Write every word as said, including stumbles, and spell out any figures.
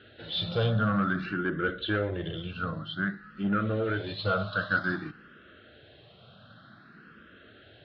Si tengono le celebrazioni religiose in onore di Santa Caterina.